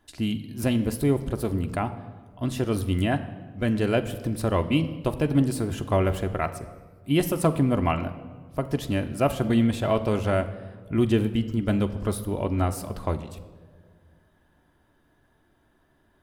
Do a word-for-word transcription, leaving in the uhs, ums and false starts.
Jeśli zainwestują w pracownika, on się rozwinie, będzie lepszy w tym, co robi, to wtedy będzie sobie szukał lepszej pracy. I jest to całkiem normalne. Faktycznie, zawsze boimy się o to, że ludzie wybitni będą po prostu od nas odchodzić.